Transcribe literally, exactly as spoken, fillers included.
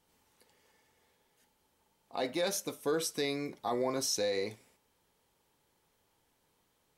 I guess the first thing I want to say